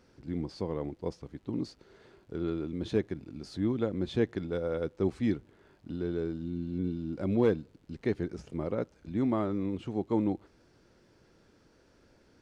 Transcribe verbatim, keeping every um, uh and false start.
اليوم الصغرى متوسطة في تونس، المشاكل السيولة، مشاكل توفير الأموال الكافية للاستثمارات. اليوم نشوفوا كونه